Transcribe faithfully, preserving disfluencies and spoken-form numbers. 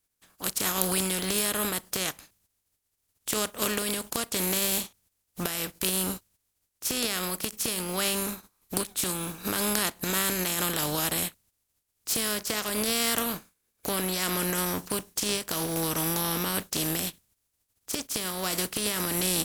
ocako winyo lyeto matek cut olunyo kotine bayo piny ci yamo ki ceng weng gucung ma ngat man neno lawote ceng ocako nyero kun yamo nongo pud tye ka wuro ngo ma otime ci ceng owaco ki yamo ni